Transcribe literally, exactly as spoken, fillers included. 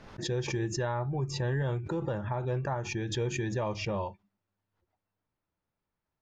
哲学家，目前任哥本哈根大学哲学教授。